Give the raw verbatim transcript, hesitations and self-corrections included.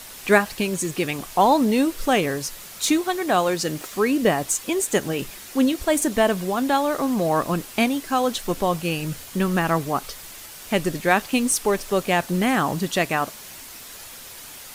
DraftKings is giving all new players two hundred dollars in free bets instantly when you place a bet of one dollar or more on any college football game, no matter what. Head to the DraftKings Sportsbook app now to check out